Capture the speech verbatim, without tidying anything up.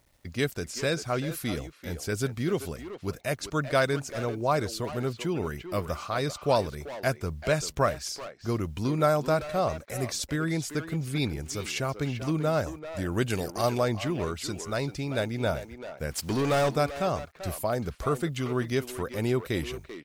A gift that says how you feel and says it beautifully, with expert guidance and a wide assortment of jewelry of the highest quality at the best price. Go to Blue Nile dot com and experience the convenience of shopping Blue Nile, the original online jeweler since nineteen ninety-nine. That's Blue Nile dot com to find the perfect jewelry gift for any occasion.